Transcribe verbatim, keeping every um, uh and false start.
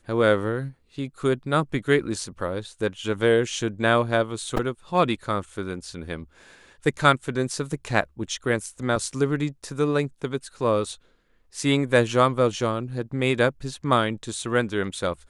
However, he could not be greatly surprised that Javert should now have a sort of haughty confidence in him, the confidence of the cat which grants the mouse liberty to the length of its claws. Seeing that Jean Valjean had made up his mind to surrender himself,